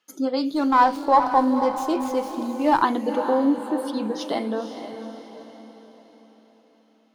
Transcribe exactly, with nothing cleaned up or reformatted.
Ist die regional vorkommende Tsetse-Fliege eine Bedrohung für Viehbestände?